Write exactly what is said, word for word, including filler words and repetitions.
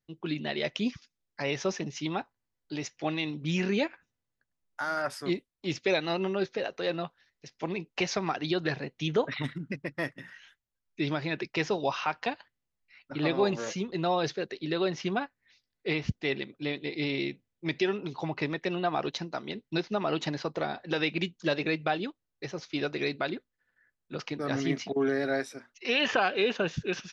un culinario aquí. A esos encima les ponen birria Ah, su. y, y espera, no, no, no, espera, todavía no. Les ponen queso amarillo derretido. Imagínate, queso Oaxaca. Y luego No, bro. encima, no, espérate, y luego encima, este, le, le- le, eh, metieron, como que meten una Maruchan también. No es una Maruchan, es otra, la de, Gre- la de Great Value, esas fideos de Great Value, los que También así, bien sí, culera esa. esa, esas, esas